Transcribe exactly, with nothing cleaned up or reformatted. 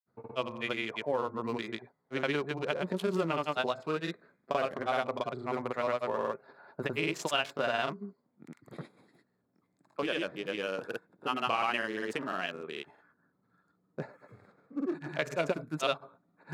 of a horror movie. Have you, I consider them announced last week, but I forgot about his number trailer for the A slash them. Oh yeah, yeah, the, the uh, non-binary samurai movie. Except it's a